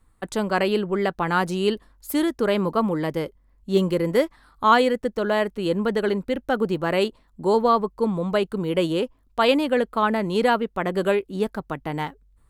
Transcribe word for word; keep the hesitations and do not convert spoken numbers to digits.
ஆற்றங்கரையில் உள்ள பனாஜியில் சிறு துறைமுகம் உள்ளது, இங்கிருந்து ஆயிரத்து தொள்ளாயிரத்து எண்பதுகளின் பிற்பகுதி வரை கோவாவுக்கும் மும்பைக்கும் இடையே பயணிகளுக்கான நீராவிப் படகுகள் இயக்கப்பட்டன.